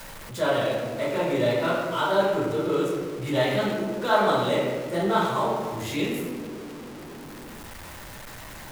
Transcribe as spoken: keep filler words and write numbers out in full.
विचाराक एका गिरायकाक आदार करतकच गिरायकान उपकार मानले तेन्ना हांव खुशींच